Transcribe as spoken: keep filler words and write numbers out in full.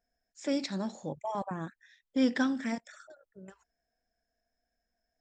非常的火爆吧？对，刚开特别